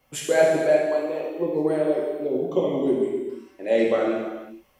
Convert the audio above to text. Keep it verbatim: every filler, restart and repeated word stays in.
scratch the back of my neck, look around like, yo, who coming with me? And everybody